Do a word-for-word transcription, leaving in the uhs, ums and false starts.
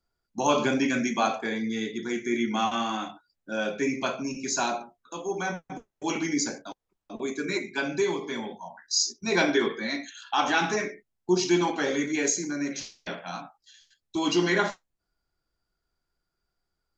बहुत गंदी-गंदी बात करेंगे कि भाई तेरी माँ तेरी पत्नी के साथ, तो वो मैं बोल भी नहीं सकता। वो इतने गंदे होते हैं वो कमेंट्स, इतने गंदे होते हैं। आप जानते हैं कुछ दिनों पहले भी ऐसी मैंने किया था, तो जो मेरा